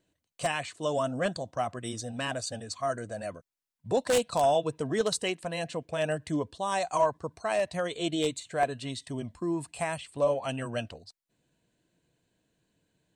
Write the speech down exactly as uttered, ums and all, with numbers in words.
Cash flow on rental properties in Madison is harder than ever. Book a call with the Real Estate Financial Planner to apply our proprietary eighty-eight strategies to improve cash flow on your rentals.